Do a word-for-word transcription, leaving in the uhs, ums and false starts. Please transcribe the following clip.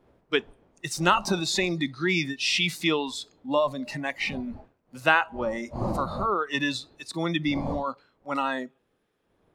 but it's not to the same degree that she feels love and connection that way. For her, it is. It's going to be more when I